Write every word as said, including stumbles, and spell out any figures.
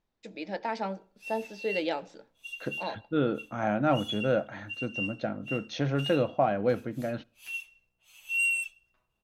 就比他大上三四岁的样子。可可哦，是，哎呀，那我觉得，哎呀，这怎么讲呢？就其实这个话呀，我也不应该